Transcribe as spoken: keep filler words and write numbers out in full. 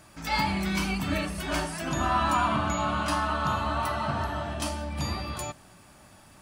Merry Christmas, Noir.